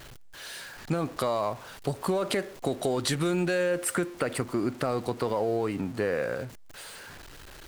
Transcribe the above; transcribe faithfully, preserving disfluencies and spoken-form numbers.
なんか僕は結構こう自分で作った曲歌うことが多いんで、